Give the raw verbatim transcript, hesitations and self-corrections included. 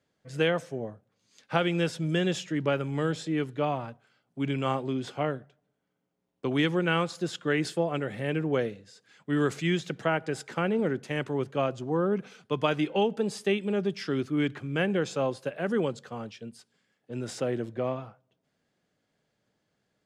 Therefore, having this ministry by the mercy of God, we do not lose heart. But we have renounced disgraceful, underhanded ways. We refuse to practice cunning or to tamper with God's word, but by the open statement of the truth, we would commend ourselves to everyone's conscience in the sight of God.